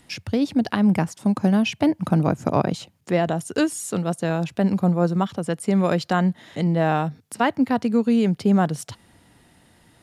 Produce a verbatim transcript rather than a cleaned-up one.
spreche ich mit einem Gast vom Kölner Spendenkonvoi für euch. Wer das ist und was der Spendenkonvoi so macht, das erzählen wir euch dann in der zweiten Kategorie im Thema des Tages.